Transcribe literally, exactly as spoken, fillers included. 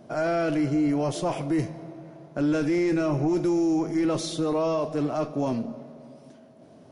آله وصحبه الذين هدوا إلى الصراط الأقوم.